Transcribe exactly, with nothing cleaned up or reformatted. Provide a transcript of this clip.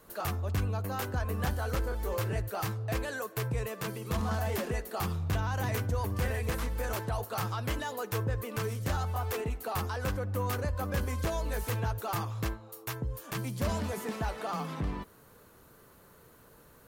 Ochinga kaka ni nata loto toreka. Enge lo que quiere baby mama ra yereka. Nara ijo quiere ngezi pero tauka. Amina ngojo baby no ija paperika. A loto toreka baby jonge sinaka. Ijonge sinaka.